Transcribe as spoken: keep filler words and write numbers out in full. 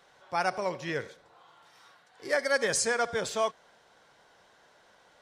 para aplaudir. E agradecer ao pessoal